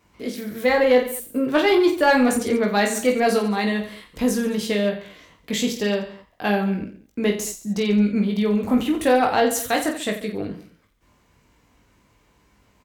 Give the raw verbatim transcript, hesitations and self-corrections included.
Ich werde jetzt wahrscheinlich nicht sagen, was nicht irgendwer weiß. Es geht mehr so um meine persönliche Geschichte ähm, mit dem Medium Computer als Freizeitbeschäftigung.